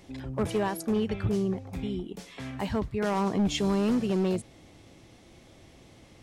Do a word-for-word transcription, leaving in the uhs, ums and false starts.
or if you ask me, the queen bee. I hope you're all enjoying the amazing